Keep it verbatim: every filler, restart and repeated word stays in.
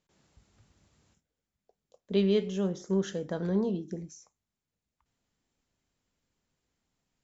Привет, Джой. Слушай, давно не виделись.